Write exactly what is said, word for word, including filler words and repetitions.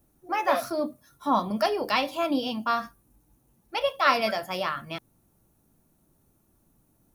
ไม่แต่คือหอมึงก็อยู่ใกล้แค่นี้เองปะไม่ได้ไกลเลยจากสยามเนี่ย